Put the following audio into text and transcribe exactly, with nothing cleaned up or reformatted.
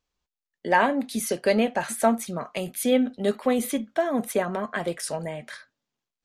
L'âme qui se connaît par sentiment intime ne coïncide pas entièrement avec son être.